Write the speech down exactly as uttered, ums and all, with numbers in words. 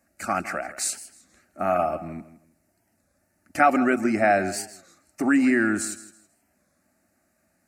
contracts. Um, Calvin Ridley has three years,